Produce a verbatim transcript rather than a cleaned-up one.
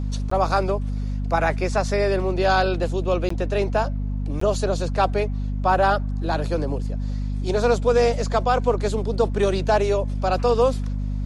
trabajando para que esa sede del Mundial de Fútbol veinte treinta no se nos escape para la región de Murcia. Y no se nos puede escapar porque es un punto prioritario para todos.